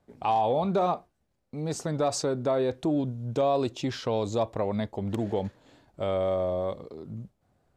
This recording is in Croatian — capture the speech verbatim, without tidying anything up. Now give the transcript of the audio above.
A onda mislim da se da je tu Dalić išao zapravo nekom drugom uh,